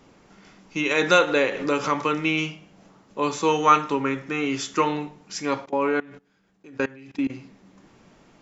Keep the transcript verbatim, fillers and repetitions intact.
he added that the company also want to maintain its strong Singaporean identity